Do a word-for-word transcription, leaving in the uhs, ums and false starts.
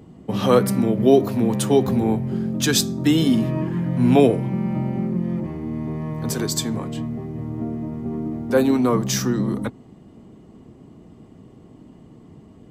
Hurt more, walk more, talk more, just be more until it's too much. Then you'll know true